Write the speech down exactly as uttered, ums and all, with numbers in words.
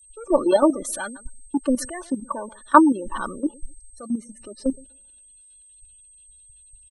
He's not the eldest son. He can scarcely be called Hamley of Hamley, said Missus Gibson.